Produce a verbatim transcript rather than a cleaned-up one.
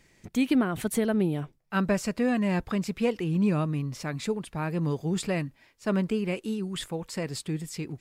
Dikemar fortæller mere. Ambassadørerne er principielt enige om en sanktionspakke mod Rusland som en del af E U's fortsatte støtte til Ukraine.